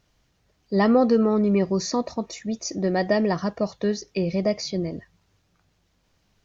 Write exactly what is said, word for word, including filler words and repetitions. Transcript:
L'amendement numéro cent trente-huit de Madame la rapporteure est rédactionnel.